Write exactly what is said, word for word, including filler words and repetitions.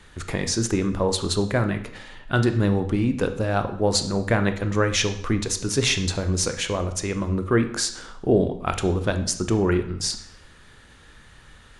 In both cases, the impulse was organic, and it may well be that there was an organic and racial predisposition to homosexuality among the Greeks, or, at all events, the Dorians.